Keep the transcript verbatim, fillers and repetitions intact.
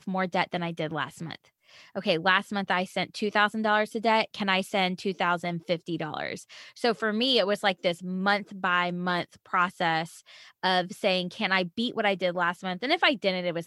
more debt than I did last month. Okay, last month I sent two thousand dollars to debt. Can I send two thousand fifty dollars? So for me, it was like this month by month process of saying, can I beat what I did last month? And if I didn't, it was